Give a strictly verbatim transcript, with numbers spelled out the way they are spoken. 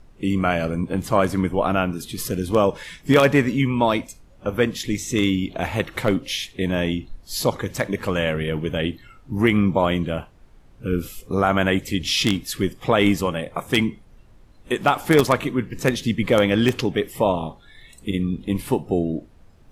email and, and ties in with what Ananda's just said as well. The idea that you might eventually see a head coach in a soccer technical area with a ring binder of laminated sheets with plays on it, I think it, that feels like it would potentially be going a little bit far in, in football.